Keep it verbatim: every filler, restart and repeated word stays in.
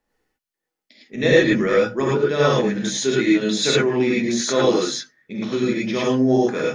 In Edinburgh, Robert Darwin has studied under several leading scholars, including John Walker.